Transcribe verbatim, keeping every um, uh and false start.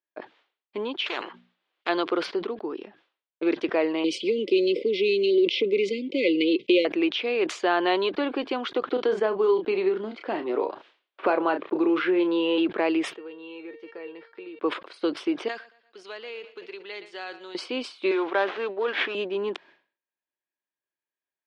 Ничем. Оно просто другое. Вертикальная съемка не хуже и не лучше горизонтальной, и отличается она не только тем, что кто-то забыл перевернуть камеру. Формат погружения и пролистывания вертикальных клипов в соцсетях позволяет потреблять за одну сессию в разы больше единиц